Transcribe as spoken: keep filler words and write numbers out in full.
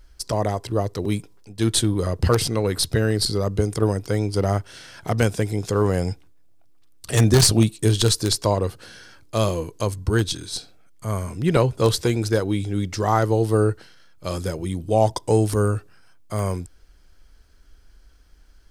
thought out throughout the week due to uh, personal experiences that I've been through and things that I, I've been thinking through. And, and this week is just this thought of, of, of bridges. Um, you know, those things that we, we drive over, uh, that we walk over, um,